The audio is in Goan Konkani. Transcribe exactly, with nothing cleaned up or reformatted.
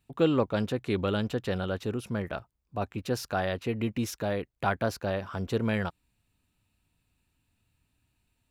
लोकल लोकांच्या केबलांच्या चॅनलाचेरूच मेळटा, बाकीच्या स्कायाचे डीटी स्काय, टाटा स्काय हांचेर मेळना.